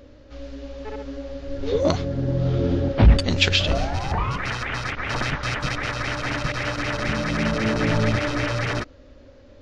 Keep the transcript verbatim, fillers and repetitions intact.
Huh. Interesting.